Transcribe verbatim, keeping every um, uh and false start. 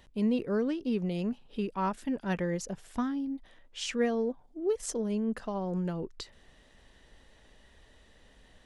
In the early evening, he often utters a fine, shrill, whistling call note.